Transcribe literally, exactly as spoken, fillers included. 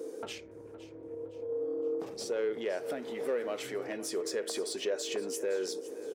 So yeah, thank you very much for your hints, your tips, your suggestions. There's